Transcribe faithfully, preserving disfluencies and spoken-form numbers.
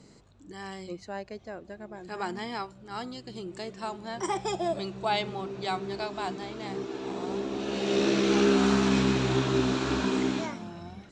Đây. Mình xoay cây chậu cho các bạn. Các thấy. bạn thấy không? Nó như cái hình cây thông ha. Mình quay một vòng cho các bạn thấy nè.